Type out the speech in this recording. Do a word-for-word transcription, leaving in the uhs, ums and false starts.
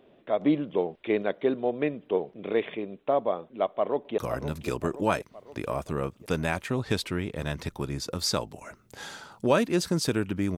cabildo que en aquel momento regentaba la parroquia. Garden of Gilbert White, the author of The Natural History and Antiquities of Selborne. White is considered to be